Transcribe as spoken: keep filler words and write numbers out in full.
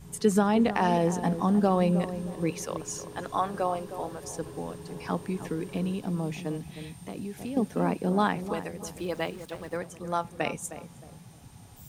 It's designed as an ongoing resource, an ongoing form of support to help you through any emotion that you feel throughout your life, whether it's fear-based or whether it's love-based.